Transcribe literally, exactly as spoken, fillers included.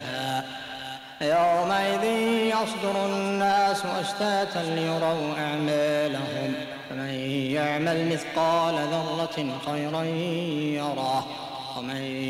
يومئذ يصدر الناس أشتاتا ليروا أعمالهم فمن يعمل مثقال ذرة خيرا يره ومن